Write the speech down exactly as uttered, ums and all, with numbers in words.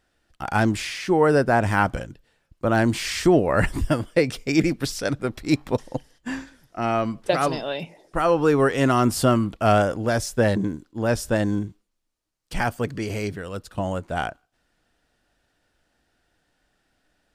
I'm sure that that happened, but I'm sure that like eighty percent of the people um, definitely prob- probably were in on some uh, less than less than Catholic behavior. Let's call it that.